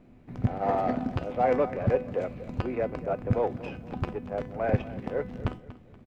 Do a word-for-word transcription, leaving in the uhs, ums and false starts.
Uh, as I look at it, uh, we haven't got the votes. We didn't have them last year.